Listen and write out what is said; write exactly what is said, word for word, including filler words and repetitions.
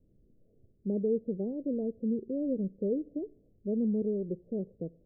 Maar deze waarde lijkt me nu eerder een keuze dan een moreel besef dat